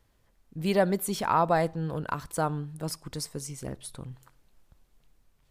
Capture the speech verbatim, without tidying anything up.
wieder mit sich arbeiten und achtsam was Gutes für sich selbst tun.